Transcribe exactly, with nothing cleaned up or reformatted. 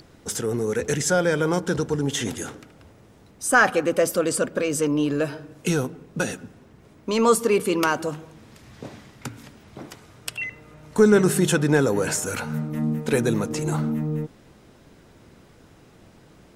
Il nostro onore risale alla notte dopo l'omicidio. Sa che detesto le sorprese, Neil. Io, beh... Mi mostri il filmato. Quello è l'ufficio di Nella Webster. Tre del mattino.